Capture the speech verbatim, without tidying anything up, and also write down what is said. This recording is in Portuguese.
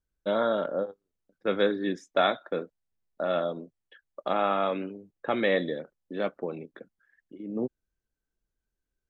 Ah, hã, através de estacas, ah, a camélia japônica. E no